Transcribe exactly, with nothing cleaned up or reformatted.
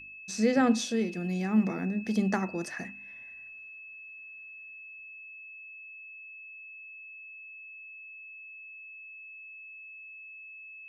实际上吃也就那样吧，那毕竟大锅菜。